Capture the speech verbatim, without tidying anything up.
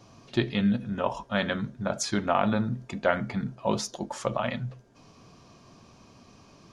in noch einem nationalen Gedanken Ausdruck verleihen.